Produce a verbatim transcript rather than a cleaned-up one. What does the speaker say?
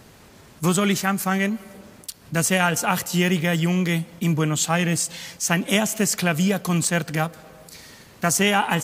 Wo soll ich anfangen? Dass er als achtjähriger Junge in Buenos Aires sein erstes Klavierkonzert gab, dass er als